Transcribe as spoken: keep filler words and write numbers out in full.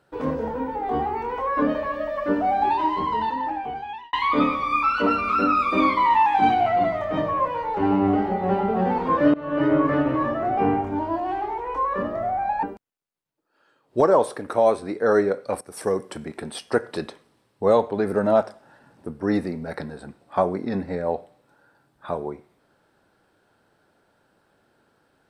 What else can cause the area of the throat to be constricted? Well, believe it or not, the breathing mechanism, how we inhale, how we